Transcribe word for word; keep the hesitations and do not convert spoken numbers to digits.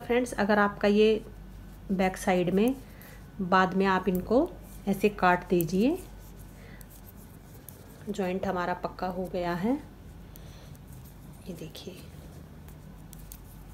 Friends अगर आपका ये बैक साइड में बाद में आप इनको ऐसे काट दीजिए। जॉइंट हमारा पक्का हो गया है, ये देखिए।